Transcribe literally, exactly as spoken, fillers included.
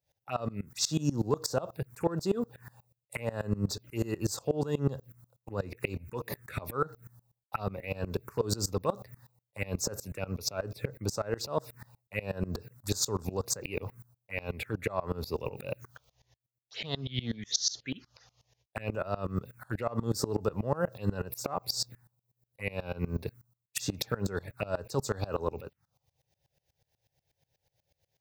um, she looks up towards you and is holding like a book cover, um, and closes the book and sets it down beside her, beside herself, and just sort of looks at you, and her jaw moves a little bit. Can you speak? And um, her jaw moves a little bit more, and then it stops, and she turns her, uh, tilts her head a little bit.